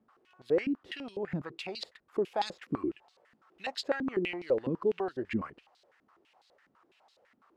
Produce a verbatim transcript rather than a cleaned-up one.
They, too, have a taste for fast food. Next time you're near your local burger joint,